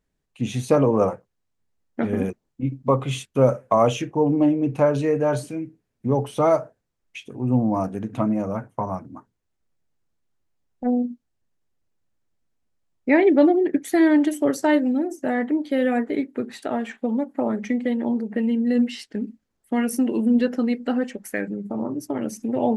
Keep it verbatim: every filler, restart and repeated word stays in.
Kişisel olarak Hı hı. e, ilk bakışta aşık olmayı mı tercih edersin yoksa işte uzun vadeli tanıyarak falan mı? Yani bana bunu üç sene önce sorsaydınız derdim ki herhalde ilk bakışta aşık olmak falan. Çünkü hani onu da deneyimlemiştim. Sonrasında uzunca tanıyıp daha çok sevdim falan. Sonrasında olmadı.